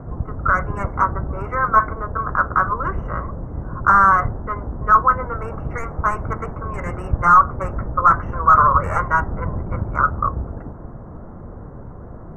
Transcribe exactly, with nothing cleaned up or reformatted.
describing it as a major mechanism of evolution, uh, then no one in the mainstream scientific community now takes selection literally, and that's in, in air quotes.